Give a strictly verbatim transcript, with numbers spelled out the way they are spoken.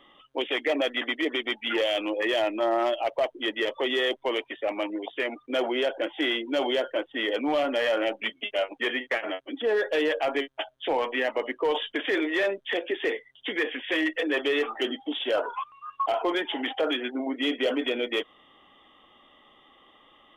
o se Ghana di bibi bebia no eya na akwa ye di akoye politics amanyo sem na we ya kan say na we ya kan say enu na ya na bibia ye di Ghana nje eye ade so dia but because special yen check say students say and be beneficial according to Mister President we dey media no dey